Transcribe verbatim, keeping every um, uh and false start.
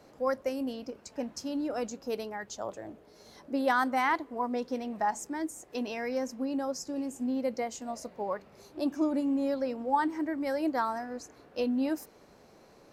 support they need to continue educating our children. Beyond that, we're making investments in areas we know students need additional support, including nearly one hundred million dollars in new